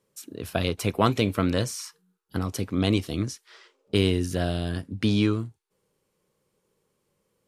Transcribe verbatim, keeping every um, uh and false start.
if I take one thing from this, and I'll take many things, is uh, be you.